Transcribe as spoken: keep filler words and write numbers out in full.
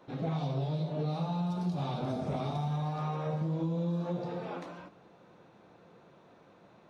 เก้าร้อยล้านบาทสาธุ